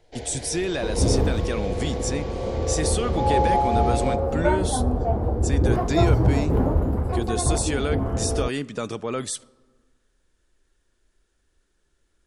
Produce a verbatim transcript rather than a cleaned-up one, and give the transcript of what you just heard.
est utile à la société dans laquelle on vit, tu sais. C'est sûr qu'au Québec, on a besoin de plus, tu sais, de D E P que de sociologues, d'historiens puis d'anthropologues